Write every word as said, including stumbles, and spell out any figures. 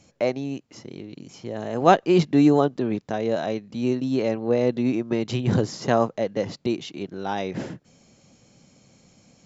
any savings ya at what age do you want to retire ideally and where do you imagine yourself at that stage in life